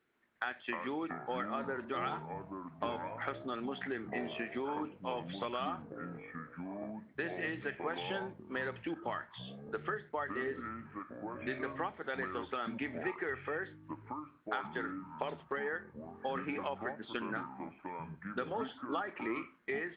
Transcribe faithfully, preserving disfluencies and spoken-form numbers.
at sujood or other dua of Husn al-Muslim in sujood of salah? This is a question made of two parts. The first part is, did the Prophet ﷺ give dhikr first after fard prayer, or he offered the sunnah? The most likely is